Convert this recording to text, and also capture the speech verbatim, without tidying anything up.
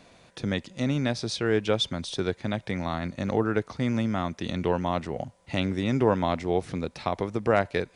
to make any necessary adjustments to the connecting line in order to cleanly mount the indoor module. Hang the indoor module from the top of the bracket